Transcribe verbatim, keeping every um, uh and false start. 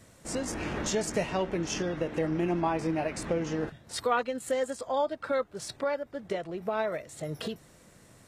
just to help ensure that they're minimizing that exposure. Scroggins says it's all to curb the spread of the deadly virus and keep